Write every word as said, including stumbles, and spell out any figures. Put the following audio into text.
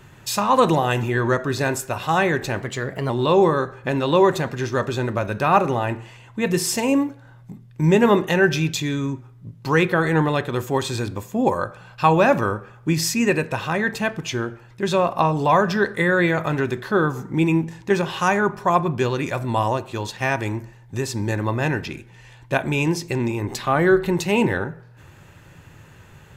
Solid line here represents the higher temperature, and the lower and the lower temperature is represented by the dotted line. We have the same minimum energy to break our intermolecular forces as before. However, we see that at the higher temperature, there's a, a larger area under the curve, meaning there's a higher probability of molecules having this minimum energy. That means in the entire container,